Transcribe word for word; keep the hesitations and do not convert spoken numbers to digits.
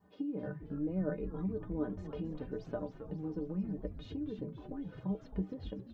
Here, Mary all at once came to herself and was aware that she was in quite a false position.